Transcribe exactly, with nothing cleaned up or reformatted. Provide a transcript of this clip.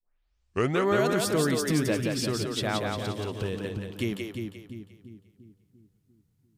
And there were there other were stories, stories too that he sort of challenged a little bit and gave... gave, gave, gave